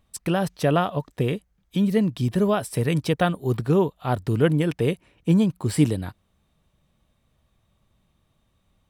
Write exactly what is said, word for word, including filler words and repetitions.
Class ᱪᱟᱞᱟᱜ ᱚᱠᱛᱮ ᱤᱧᱨᱮᱱ ᱜᱤᱫᱽᱨᱟᱹᱣᱟᱜ ᱥᱮᱨᱮᱧ ᱪᱮᱛᱟᱱ ᱩᱫᱽᱜᱟᱹᱣ ᱟᱨ ᱫᱩᱞᱟᱹᱲ ᱧᱮᱞᱛᱮ ᱤᱧᱤᱧ ᱠᱩᱥᱤ ᱞᱮᱱᱟ ᱾